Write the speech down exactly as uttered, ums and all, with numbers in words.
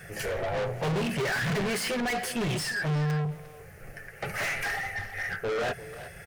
Olivia, have you seen my keys?